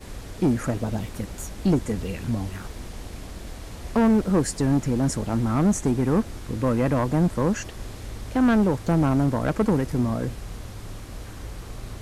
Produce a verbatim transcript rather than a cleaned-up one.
i själva verket lite väl många. Om hustrun till en sådan man stiger upp och börjar dagen först kan man låta mannen vara på dåligt humör.